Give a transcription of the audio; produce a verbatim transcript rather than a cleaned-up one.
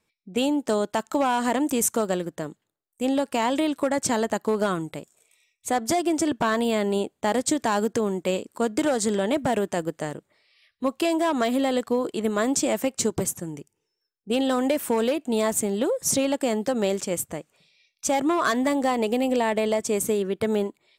దీంతో తక్కువ ఆహారం తీసుకోగలుగుతాం. దీనిలో క్యాలరీలు కూడా చాలా తక్కువగా ఉంటాయి. సబ్జా గింజల పానీయాన్ని తరచూ తాగుతూ ఉంటే కొద్ది రోజుల్లోనే బరువు తగ్గుతారు. ముఖ్యంగా మహిళలకు ఇది మంచి ఎఫెక్ట్ చూపిస్తుంది. దీనిలో ఉండే ఫోలేట్, నియాసిన్లు స్త్రీలకు ఎంతో మేలు చేస్తాయి. చర్మం అందంగా నిగనిగలాడేలా చేసే ఈ విటమిన్